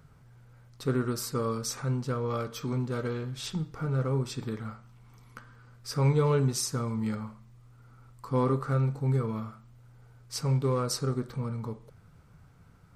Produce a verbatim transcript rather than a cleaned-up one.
저리로서 산 자와 죽은 자를 심판하러 오시리라. 성령을 믿사오며 거룩한 공예와 성도와 서로 교통하는 것